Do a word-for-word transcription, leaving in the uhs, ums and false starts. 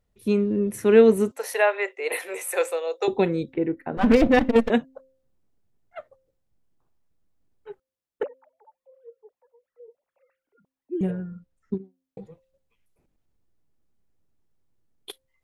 近、それをずっと調べているんですよ。その、どこに行けるかな、みたいな。いや、そう